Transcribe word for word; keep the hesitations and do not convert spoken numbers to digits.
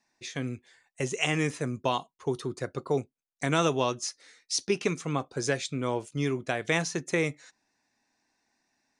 is anything but prototypical. In other words, speaking from a position of neurodiversity,